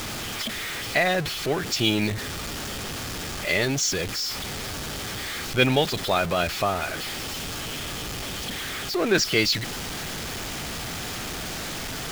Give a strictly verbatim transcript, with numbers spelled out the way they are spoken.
add fourteen and six, then multiply by five. So in this case, you